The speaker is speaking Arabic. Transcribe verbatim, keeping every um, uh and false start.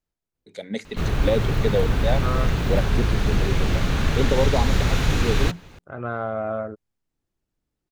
كان نكتب تريبلات وكده وبتاع، اه. ورحت جبت الجمله دي كلها. انت برضو عملت حاجه زي كده؟ انا